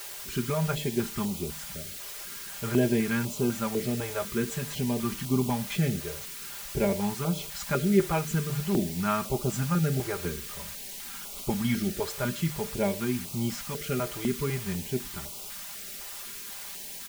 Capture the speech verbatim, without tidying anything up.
Przygląda się gestom dziecka. W lewej ręce, założonej na plecy, trzyma dość grubą księgę. Prawą zaś wskazuje palcem w dół na pokazywane mu wiaderko. W pobliżu postaci po prawej nisko przelatuje pojedynczy ptak.